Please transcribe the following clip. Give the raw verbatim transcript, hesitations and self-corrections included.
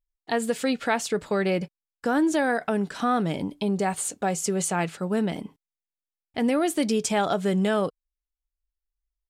As the Free Press reported, guns are uncommon in deaths by suicide for women. And there was the detail of the note.